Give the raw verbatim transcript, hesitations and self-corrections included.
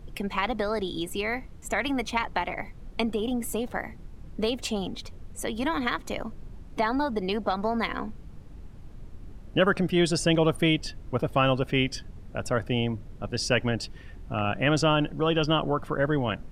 compatibility easier, starting the chat better, and dating safer. They've changed, so you don't have to. Download the new Bumble now. Never confuse a single defeat with a final defeat. That's our theme of this segment. Uh, Amazon really does not work for everyone.